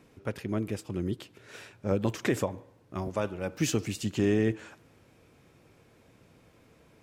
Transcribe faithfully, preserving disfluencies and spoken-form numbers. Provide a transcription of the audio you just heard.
patrimoine gastronomique euh, dans toutes les formes. On va de la plus sophistiquée